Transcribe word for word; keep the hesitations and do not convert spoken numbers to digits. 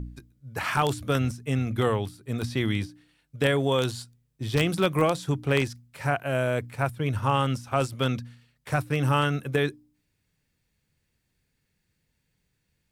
the husbands in Girls in the series. There was James LaGrosse, who plays Ka- uh, Catherine Hahn's husband. Kathleen Hahn. There,